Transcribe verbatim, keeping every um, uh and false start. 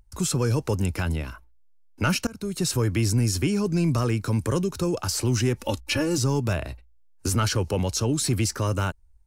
svojho podnikania. Naštartujte svoj biznis s výhodným balíkom produktov a služieb od ČSOB. S našou pomocou si vyskladá